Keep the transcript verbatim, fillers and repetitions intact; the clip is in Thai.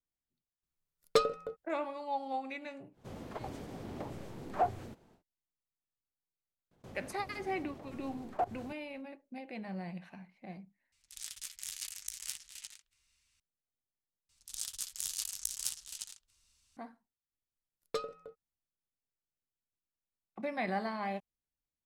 เออมันก็งงๆนิดนึงแต่ใช่ใช่ดูดูดูไม่ไม่ไม่เป็นอะไรค่ะใช่ฮะเอาเป็นไหมละลาย